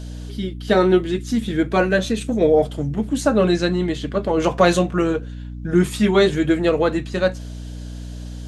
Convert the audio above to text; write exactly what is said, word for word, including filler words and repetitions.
qui, qui a un objectif, il veut pas le lâcher. Je trouve on, on retrouve beaucoup ça dans les animés. Je sais pas, tant- genre par exemple le, Luffy, ouais, je veux devenir le roi des pirates.